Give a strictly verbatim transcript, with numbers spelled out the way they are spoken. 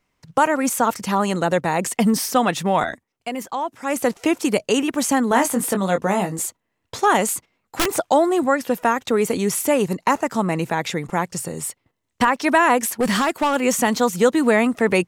buttery soft Italian leather bags, and so much more. And is all priced at fifty to eighty percent less than similar brands. Plus, Quince only works with factories that use safe and ethical manufacturing practices. Pack your bags with high-quality essentials you'll be wearing for vacation.